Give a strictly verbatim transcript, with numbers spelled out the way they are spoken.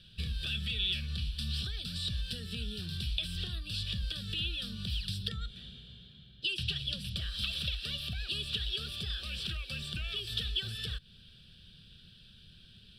Pavilion. French pavilion. Spanish pavilion. Stop. You strut your stuff. I strut my stuff. You strut your stuff. I strut my stuff. You strut your stuff.